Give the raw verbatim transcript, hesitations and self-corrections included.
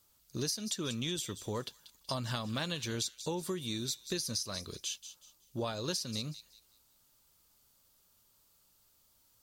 Listen to a news report on how managers overuse business language. While listening,